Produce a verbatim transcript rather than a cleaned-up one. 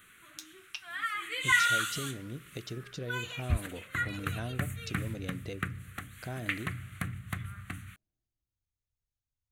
Ekihari ky'enyonyi ekirikukirayo obuhango omu ihanga kiri omuri Entebbe kandi